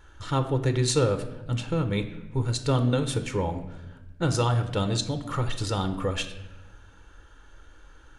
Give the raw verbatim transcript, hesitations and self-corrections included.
have what they deserve, and Hermie, who has done no such wrong, as I have done, is not crushed as I am crushed.